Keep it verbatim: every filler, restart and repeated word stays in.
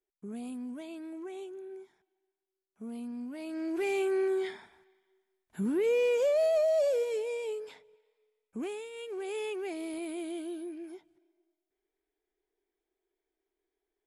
Ring, ring, ring. Ring, ring, ring. Ring. Ring, ring, ring.